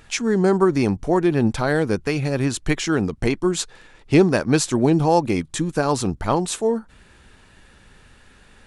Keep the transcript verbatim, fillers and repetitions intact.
Do you remember the imported entire that they had his picture in the papers? Him that Mister Windhall gave two thousand pounds for?